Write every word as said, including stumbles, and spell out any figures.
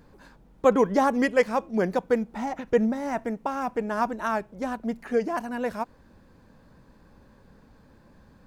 ประดุจญาติมิตรเลยครับเหมือนกับเป็นแพ่เป็นแม่เป็นป้าเป็นน้าเป็นอาญาติมิตรเครือญาติทั้งนั้นเลยครับ